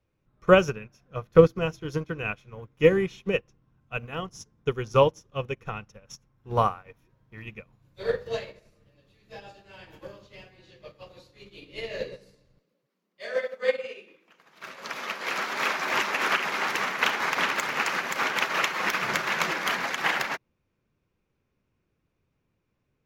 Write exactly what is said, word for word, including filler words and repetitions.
President of Toastmasters International, Gary Schmidt, announced the results of the contest live. Here you go. Third place in the two thousand nine World Championship of Public Speaking is Eric Brady.